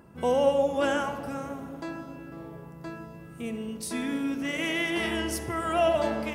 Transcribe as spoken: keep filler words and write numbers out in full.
Oh, welcome into this broken